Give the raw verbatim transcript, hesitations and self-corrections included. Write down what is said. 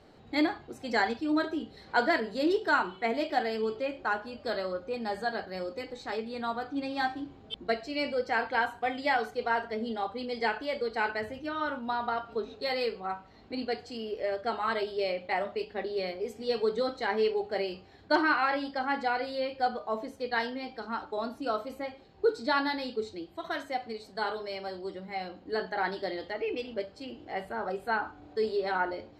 है ना, उसकी जाने की उम्र थी। अगर यही काम पहले कर रहे होते, ताकीद कर रहे होते, नजर रख रहे होते, तो शायद ये नौबत ही नहीं आती। बच्चे ने दो चार क्लास पढ़ लिया, उसके बाद कहीं नौकरी मिल जाती है दो चार पैसे की, और माँ बाप खुश कि अरे वाह मेरी बच्ची कमा रही है, पैरों पे खड़ी है, इसलिए वो जो चाहे वो करे। कहाँ आ रही, कहाँ जा रही है, कब ऑफिस के टाइम है, कहाँ कौन सी ऑफिस है, कुछ जाना नहीं, कुछ नहीं। फखर से अपने रिश्तेदारों में वो जो है लंतरानी करने लगता है, अरे मेरी बच्ची ऐसा वैसा। तो ये हाल है।